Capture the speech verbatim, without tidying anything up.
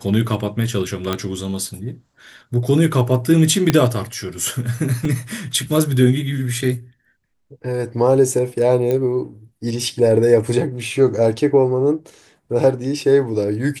Konuyu kapatmaya çalışıyorum daha çok uzamasın diye. Bu konuyu kapattığım için bir daha tartışıyoruz. Çıkmaz bir döngü gibi bir şey. Evet, maalesef yani bu ilişkilerde yapacak bir şey yok. Erkek olmanın verdiği şey bu da. Yük